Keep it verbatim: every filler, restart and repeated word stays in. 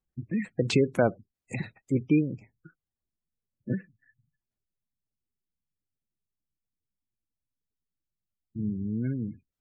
เป็นทริปแบบ eating อืม